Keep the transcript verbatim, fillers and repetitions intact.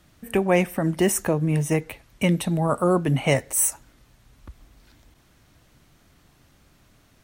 moved away from disco music into more urban hits.